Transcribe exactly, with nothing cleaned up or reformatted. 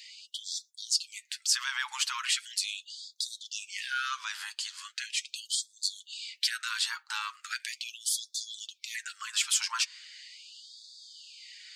Basicamente, você vai ver algumas teorias que vão dizer que é do D N A, vai ver que vão ter outros que tem opções, que é da, da, do repertório infantil, do pai e da mãe das pessoas mais.